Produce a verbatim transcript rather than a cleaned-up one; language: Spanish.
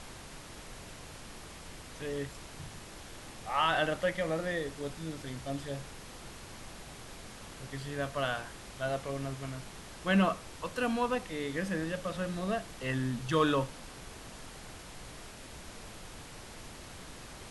Sí. Ah, al rato hay que hablar de juguetes de nuestra infancia. Porque sí da para, da para unas buenas. Bueno, otra moda que gracias a Dios ya pasó de moda, el YOLO.